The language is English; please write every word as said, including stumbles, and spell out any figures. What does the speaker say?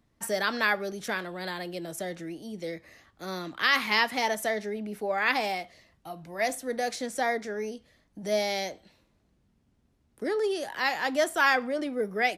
I said, I'm not really trying to run out and get no surgery either. Um, I have had a surgery before. I had a breast reduction surgery that really, I, I guess I really regret